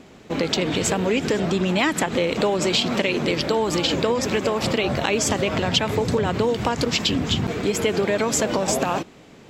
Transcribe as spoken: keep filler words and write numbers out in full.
decembrie. S-a murit în dimineața de douăzeci și trei, deci douăzeci și doi spre douăzeci și trei, că aici s-a declanșat focul la două patruzeci și cinci. Este dureros să constat